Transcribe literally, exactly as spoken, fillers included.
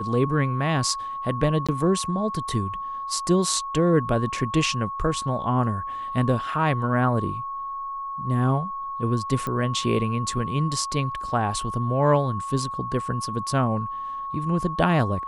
The laboring mass had been a diverse multitude, still stirred by the tradition of personal honor and a high morality. Now it was differentiating into an indistinct class with a moral and physical difference of its own, even with a dialect